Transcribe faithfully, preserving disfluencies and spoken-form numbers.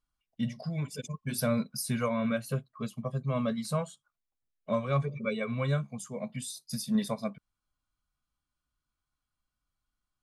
Et du coup, sachant que c'est un- c'est genre un master qui correspond parfaitement à ma licence, en vrai, en fait, bah, il y a moyen qu'on soit. En plus, tu sais, c'est une licence un peu.